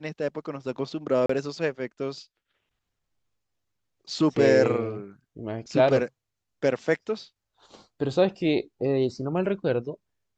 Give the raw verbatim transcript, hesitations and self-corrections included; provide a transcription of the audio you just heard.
en esta época no está acostumbrado a ver esos efectos súper, Sí, ima- claro. súper perfectos. Pero sabes que, eh, si no mal recuerdo,